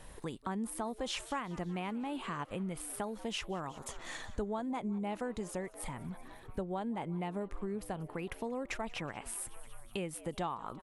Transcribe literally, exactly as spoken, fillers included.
unselfish friend a man may have in this selfish world, the one that never deserts him, the one that never proves ungrateful or treacherous, is the dog.